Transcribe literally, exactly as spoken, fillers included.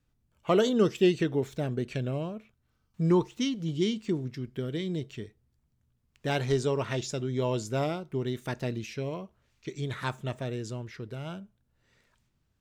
حالا این نکته‌ای که گفتم به کنار، نکته دیگه‌ای که وجود داره اینه که در هزار و هشتصد و یازده دوره فتحعلی شاه که این هفت نفر اعزام شدن،